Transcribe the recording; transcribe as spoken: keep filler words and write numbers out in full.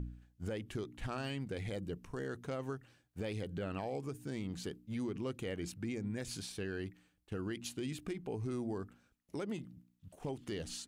They took time. They had their prayer cover. They had done all the things that you would look at as being necessary to reach these people who were, let me quote this,